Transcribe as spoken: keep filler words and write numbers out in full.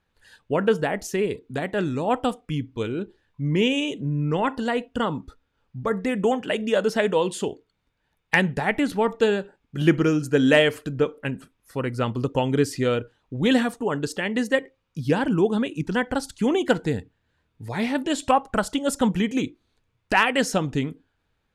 What does that say? That a lot of people may not like Trump, but they don't like the other side also. And that is what the liberals, the left, the and for example, the Congress here will have to understand is that yaar log hame itna trust kyun nahi karte hain? Why have they stopped trusting us completely? That is something